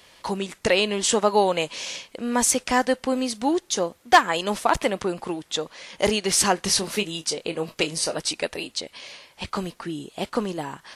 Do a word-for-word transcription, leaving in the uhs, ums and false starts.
come il treno il suo vagone. Ma se cado e poi mi sbuccio? Dai, non fartene poi un cruccio. Rido e salto e son felice e non penso alla cicatrice. Eccomi qui, eccomi là,